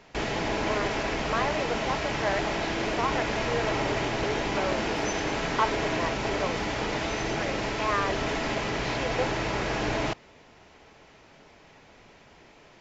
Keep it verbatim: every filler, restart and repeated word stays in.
And Miley looked up at her and she saw her clearly maybe eight rows up in that middle speech. And she looked